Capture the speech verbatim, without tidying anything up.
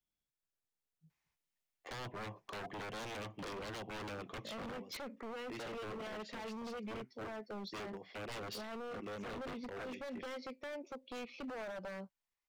Vabra, Coglierella, Levalavona, Gotsova, çok güzel söylüyorlar. Kalbimde büyük var dostlar. Yani sana müzik konuşmak gerçekten çok keyifli bu arada.